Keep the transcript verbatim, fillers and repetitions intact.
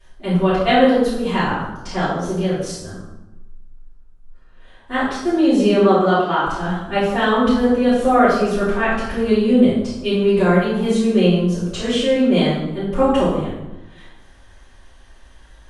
and what evidence we have tells against them. At the Museum of La Plata, I found that the authorities were practically a unit in regarding his remains of tertiary men and proto-men.